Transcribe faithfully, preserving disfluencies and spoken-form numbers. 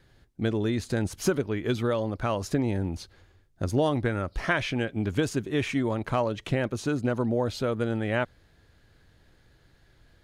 Middle East, and specifically Israel and the Palestinians, has long been a passionate and divisive issue on college campuses, never more so than in the aftermath.